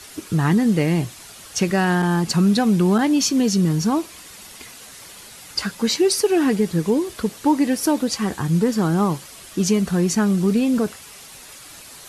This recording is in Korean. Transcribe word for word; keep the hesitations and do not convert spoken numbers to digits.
많은데 제가 점점 노안이 심해지면서 자꾸 실수를 하게 되고 돋보기를 써도 잘 안 돼서요. 이젠 더 이상 무리인 것